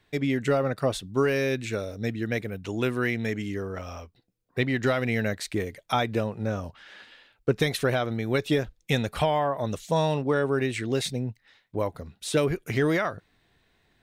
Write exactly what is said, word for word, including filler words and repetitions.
Maybe you're driving across a bridge. Uh, maybe you're making a delivery. Maybe you're, uh, maybe you're driving to your next gig. I don't know. But thanks for having me with you in the car, on the phone, wherever it is you're listening. Welcome. So here we are.